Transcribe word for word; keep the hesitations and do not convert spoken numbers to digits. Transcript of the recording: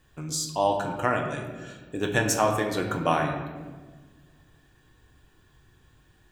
all concurrently. It depends how things are combined.